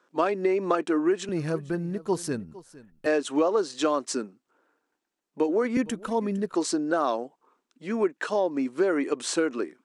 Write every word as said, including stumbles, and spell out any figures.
My name might originally have been Nicholson, as well as Johnson. But were you to call me Nicholson now, you would call me very absurdly.